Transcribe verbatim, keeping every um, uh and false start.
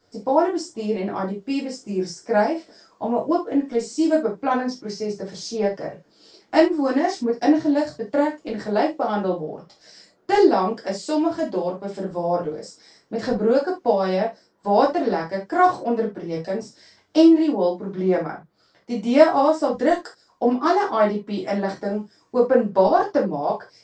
Munisipale bestuur en I D P-bestuur skryf om 'n oop inklusiewe beplanningsproses te verseker. Inwoners moet ingelig, betrek en gelyk behandel word. Te lank is sommige dorpe verwaarloos, met gebroke paaie, waterlekke, kragonderbrekings en rioolprobleme. Die D A sal druk om alle I D P-inligting openbaar te maak